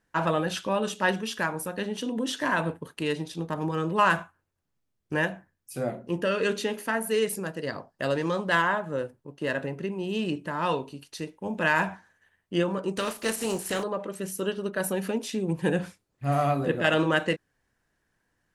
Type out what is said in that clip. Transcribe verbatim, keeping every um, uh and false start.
Estava lá na escola, os pais buscavam, só que a gente não buscava, porque a gente não estava morando lá, né? Certo. Então eu tinha que fazer esse material. Ela me mandava o que era para imprimir e tal, o que, que tinha que comprar. E eu, ma- então eu fiquei assim, sendo uma professora de educação infantil, entendeu? Ah, legal. Preparando material